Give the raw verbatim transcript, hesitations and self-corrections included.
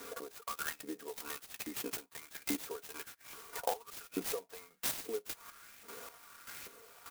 with other individuals and institutions and things of these sorts. And if all of a sudden something slips